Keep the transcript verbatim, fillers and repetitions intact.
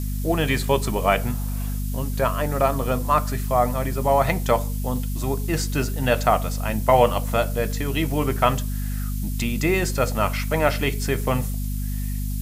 ohne dies vorzubereiten. Und der ein oder andere mag sich fragen, aber dieser Bauer hängt doch. Und so ist es in der Tat. Das ist ein Bauernopfer, der Theorie wohlbekannt. Und die Idee ist, dass nach Springer schlägt C fünf